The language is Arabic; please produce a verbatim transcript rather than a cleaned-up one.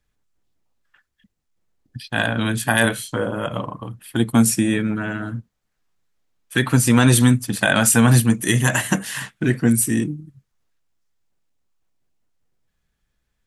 مش ع- مش عارف. فريكونسي فريكونسي مانجمنت، مش عارف بس مانجمنت ايه. لا. فريكونسي.